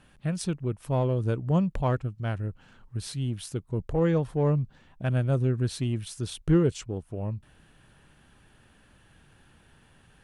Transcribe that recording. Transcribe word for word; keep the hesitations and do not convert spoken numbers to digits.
Hence it would follow that one part of matter receives the corporeal form and another receives the spiritual form.